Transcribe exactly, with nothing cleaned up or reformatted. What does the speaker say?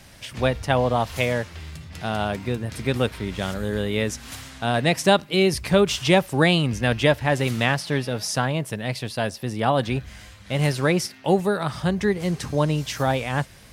wet toweled off hair. Uh, good. That's a good look for you, John. It really, really is. Uh, next up is Coach Jeff Rains. Now, Jeff has a Master's of Science in Exercise Physiology and has raced over one hundred twenty triathletes.